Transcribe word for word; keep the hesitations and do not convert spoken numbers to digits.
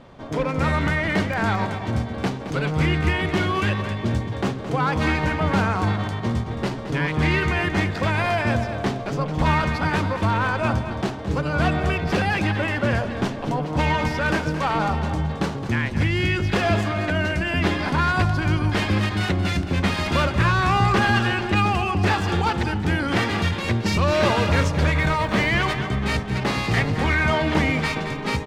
Put another man down, but if he can't do it, why keep him around? Now he may be classed as a part-time provider, but let me tell you, baby, I'm a full satisfier. Now he's just learning how to, but I already know just what to do. So just take it off him and put it on me.